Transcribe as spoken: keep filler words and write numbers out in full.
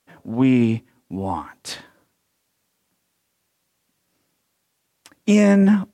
we want. In